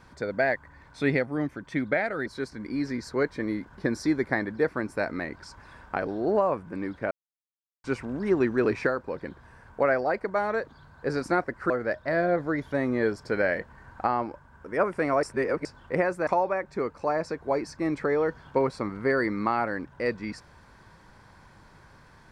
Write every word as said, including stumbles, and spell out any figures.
to the back, so you have room for two batteries. Just an easy switch, and you can see the kind of difference that makes. I love the new cut. Just really, really sharp looking. What I like about it is it's not the color that everything is today. Um, the other thing I like, it has that callback to a classic white skin trailer, but with some very modern, edgy